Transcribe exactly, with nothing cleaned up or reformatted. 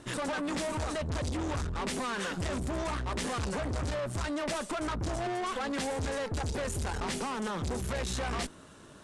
Kwani wewe umeleta jua? Hapana. Mvua? Hapana. Wewe unafanya watu wanapumua? Kwani wewe umeleta pesa? Hapana. Kufresha?